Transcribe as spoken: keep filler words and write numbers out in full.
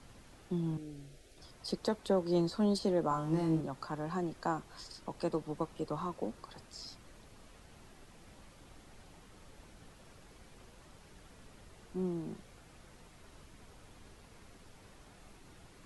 음. 직접적인 손실을 막는 역할을 하니까 어깨도 무겁기도 하고 그렇지. 음.